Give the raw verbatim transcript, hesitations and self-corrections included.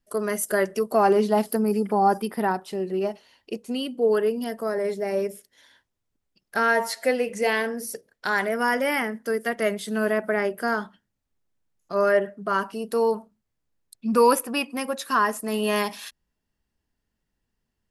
को मिस करती हूँ। कॉलेज लाइफ तो मेरी बहुत ही खराब चल रही है। इतनी बोरिंग है कॉलेज लाइफ। आजकल एग्जाम्स आने वाले हैं तो इतना टेंशन हो रहा है पढ़ाई का। और बाकी तो दोस्त भी इतने कुछ खास नहीं है।